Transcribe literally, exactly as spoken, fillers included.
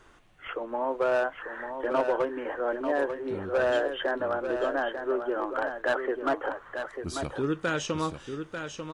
شما و جناب آقای مهرانی عزیز و شنوندگان عزیز و گرانقدر در خدمت هست. درود بر شما. درود بر شما.